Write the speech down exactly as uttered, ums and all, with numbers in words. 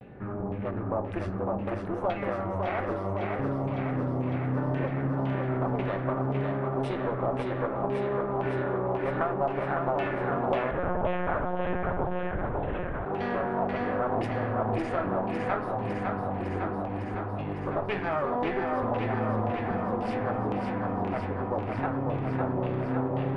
Jadi baptis baptis Tuhan yang harus kamu dapat opsi opsi opsi opsi memang baptis akal baptisan baptisan tetapi hal ini sikap sikap aku baptisan baptisan